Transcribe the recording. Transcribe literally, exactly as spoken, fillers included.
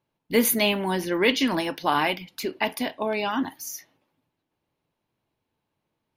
This name was originally applied to Eta Orionis.